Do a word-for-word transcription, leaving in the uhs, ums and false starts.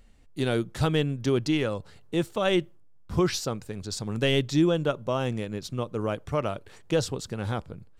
you know, come in, do a deal. If I push something to someone and they do end up buying it and it's not the right product, guess what's going to happen?